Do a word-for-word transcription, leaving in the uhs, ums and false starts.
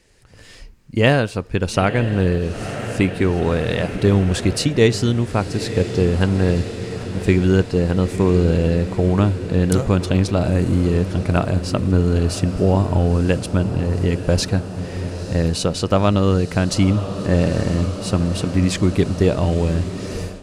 Ja, altså Peter Sagan øh, fik jo, øh, ja, det er jo måske ti dage siden nu faktisk, at øh, han øh, fik at vide, at øh, han havde fået øh, corona øh, nede ja. på en træningslejr i øh, Gran Canaria sammen med øh, sin bror og landsmand øh, Erik Baska. Øh, så, så der var noget karantæne, øh, som, som de lige skulle igennem der, og øh,